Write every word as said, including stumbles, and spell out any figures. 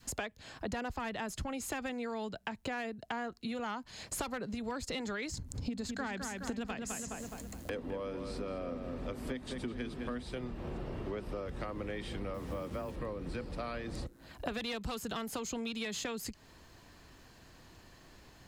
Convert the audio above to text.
suspect, identified as twenty-seven-year-old Akad Ullah, suffered the worst injuries. He describes, he describes the, device. the device. It was uh, affixed to his person with a combination of uh, Velcro and zip ties. A video posted on social media shows